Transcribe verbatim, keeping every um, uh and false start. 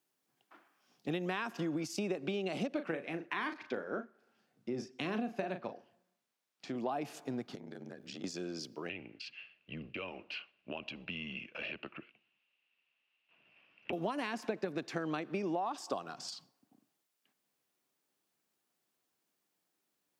And in Matthew, we see that being a hypocrite, an actor, is antithetical to life in the kingdom that Jesus brings. You don't want to be a hypocrite. But one aspect of the term might be lost on us.